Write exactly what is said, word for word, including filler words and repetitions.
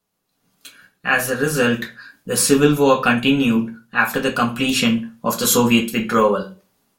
As a result, the Civil War continued after the completion of the Soviet withdrawal.